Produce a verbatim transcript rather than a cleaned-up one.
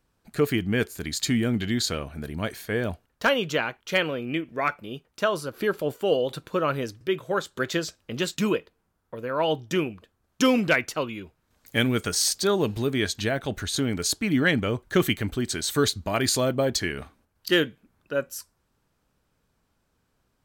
Kofi admits that he's too young to do so, and that he might fail. Tiny Jack, channeling Newt Rockney, tells the fearful foal to put on his big horse britches and just do it, or they're all doomed. Doomed, I tell you! And with a still oblivious Jackal pursuing the speedy Rainbow, Kofi completes his first body slide by two. Dude, that's...